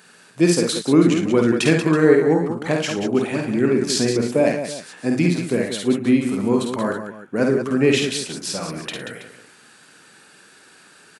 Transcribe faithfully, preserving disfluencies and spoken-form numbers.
This exclusion, whether temporary or perpetual, would have nearly the same effects, and these effects would be, for the most part, rather pernicious than salutary.